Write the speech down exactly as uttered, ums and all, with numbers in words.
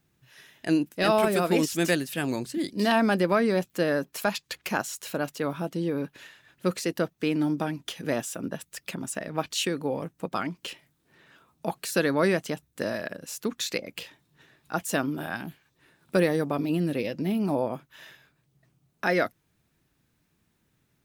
En, ja, en profession ja, som är väldigt framgångsrik. Nej, men det var ju ett eh, tvärtkast för att jag hade ju vuxit upp inom bankväsendet kan man säga. Vart tjugo år på bank. Och så det var ju ett jättestort steg att sen eh, börja jobba med inredning och ja, jag